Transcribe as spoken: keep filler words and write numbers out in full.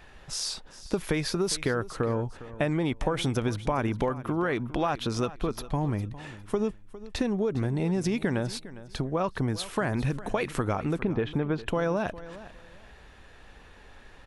The face of the Scarecrow and many portions of his body bore great blotches of Put's pomade, for the Tin Woodman, in his eagerness to welcome his friend, had quite forgotten the condition of his toilette.